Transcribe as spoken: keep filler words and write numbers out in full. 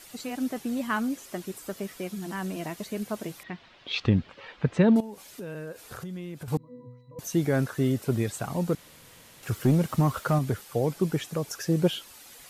den Schirm dabei haben, dann gibt es da vielleicht irgendwann auch mehr Regenschirmfabriken. Stimmt. Erzähl mal äh, ein bisschen mehr, bevor wir auf Strotz gehen, ein bisschen zu dir selber. Was hast du früher gemacht, bevor du bei Strotz warst?